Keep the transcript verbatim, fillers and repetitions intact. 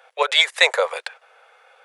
What do you think of it?